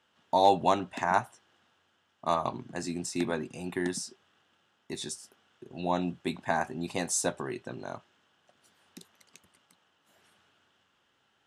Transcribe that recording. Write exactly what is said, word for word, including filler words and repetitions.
all one path. Um, as you can see by the anchors, it's just one big path, and you can't separate them now.